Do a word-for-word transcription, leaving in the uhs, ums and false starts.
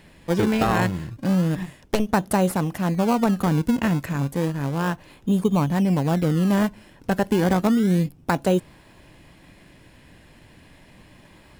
ใช่ไหมคะเออเป็นปัจจัยสำคัญเพราะว่าวันก่อนนี้เพิ่งอ่านข่าวเจอค่ะว่ามีคุณหมอท่านหนึ่งบอกว่าเดี๋ยวนี้นะปกติเราก็มีปัจจัย